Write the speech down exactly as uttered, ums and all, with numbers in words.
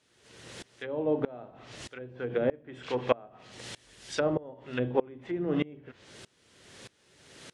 teologa, pred svega episkopa, samo nekolicinu njih